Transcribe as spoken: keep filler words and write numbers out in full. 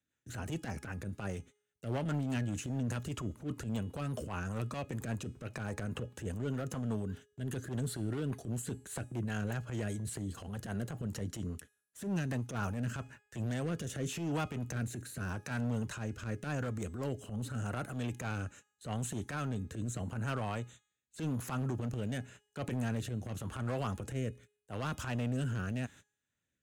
ศึกษาที่แตกต่างกันไปแต่ว่ามันมีงานอยู่ชิ้นหนึ่งครับที่ถูกพูดถึงอย่างกว้างขวางแล้วก็เป็นการจุดประกายการถกเถียงเรื่องรัฐธรรมนูญนั่นก็คือหนังสือเรื่องขุนศึกศักดินาและพญาอินทรีของอาจารย์ณัฐพลใจจริงซึ่งงานดังกล่าวเนี่ยนะครับถึงแม้ว่าจะใช้ชื่อว่าเป็นการศึกษาการเมืองไทยภายใต้ระเบียบโลกของสหรัฐอเมริกาสองพันสี่ร้อยเก้าสิบเอ็ดถึงสองพันห้าร้อยซึ่งฟังดูเผินๆเนี่ยก็เป็นงานในเชิงความสัมพันธ์ระหว่างประเทศแต่ว่าภายในเนื้อหาเนี่ย